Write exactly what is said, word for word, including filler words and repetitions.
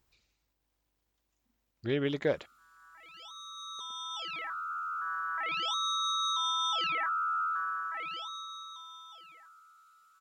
Really, really good.